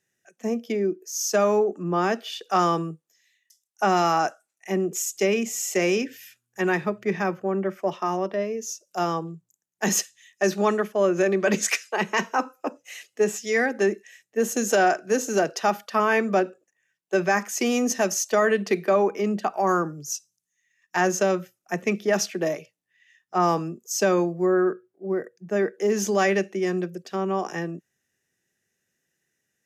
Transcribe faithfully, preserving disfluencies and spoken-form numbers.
Thank you so much. Um, uh, and stay safe. And I hope you have wonderful holidays. Um, as as wonderful as anybody's gonna have this year. The this is a this is a tough time, but the vaccines have started to go into arms as of I think yesterday. Um, so we're we're there is light at the end of the tunnel, and